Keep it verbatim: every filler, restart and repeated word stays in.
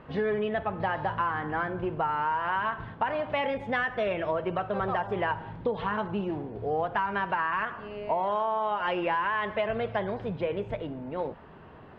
journey na pagdadaanan, di ba? Parang yung parents natin, o, di ba, tumanda sila to have you. O, tama ba? Yeah. O, ayan. Pero may tanong si Jenny sa inyo.